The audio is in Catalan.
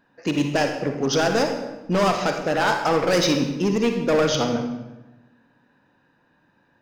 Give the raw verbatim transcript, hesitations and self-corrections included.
L'activitat proposada no afectarà el règim hídric de la zona.